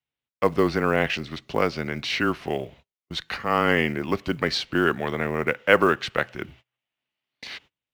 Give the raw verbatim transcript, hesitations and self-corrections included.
of those interactions was pleasant and cheerful. It was kind. It lifted my spirit more than I would have ever expected.